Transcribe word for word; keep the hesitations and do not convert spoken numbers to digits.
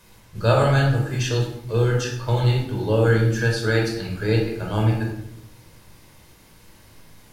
Government officials urged Kony to lower interest rates and create economic activity.